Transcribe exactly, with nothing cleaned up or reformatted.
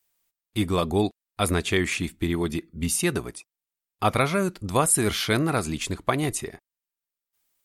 и глагол, означающий в переводе «беседовать», отражают два совершенно различных понятия.